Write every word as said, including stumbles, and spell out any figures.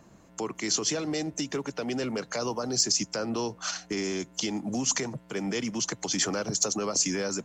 porque socialmente y creo que también el mercado va necesitando eh, quien busque emprender y busque posicionar estas nuevas ideas de